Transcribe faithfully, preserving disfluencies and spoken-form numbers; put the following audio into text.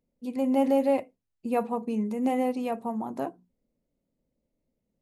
ilgili neleri yapabildi, neleri yapamadı?